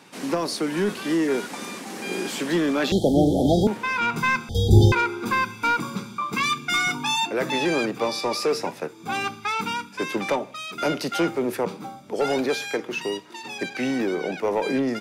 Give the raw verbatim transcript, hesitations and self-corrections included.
Dans ce lieu qui est euh, sublime et magique à mon, à mon goût. La cuisine, on y pense sans cesse en fait. C'est tout le temps. Un petit truc peut nous faire rebondir sur quelque chose. Et puis, euh, on peut avoir une idée